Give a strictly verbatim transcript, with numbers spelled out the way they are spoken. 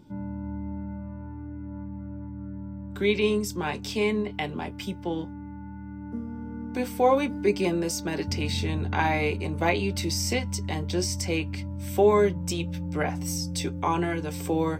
Greetings, my kin and my people. Before we begin this meditation, I invite you to sit and just take four deep breaths to honor the four